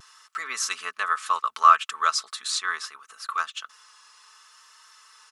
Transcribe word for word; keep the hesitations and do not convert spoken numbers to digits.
Previously, he had never felt obliged to wrestle too seriously with this question.